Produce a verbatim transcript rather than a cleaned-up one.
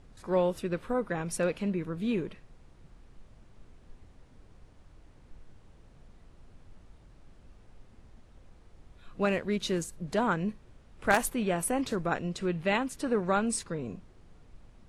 scroll through the program so it can be reviewed. When it reaches Done, press the Yes Enter button to advance to the Run screen.